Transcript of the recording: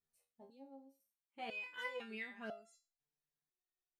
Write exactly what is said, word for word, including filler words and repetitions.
Adios. Hey, I am your host.